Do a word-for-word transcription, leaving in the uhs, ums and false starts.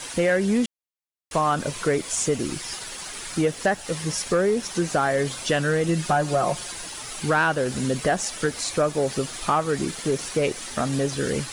They are usually fond of great cities, the effect of the spurious desires generated by wealth, rather than the desperate struggles of poverty to escape from misery.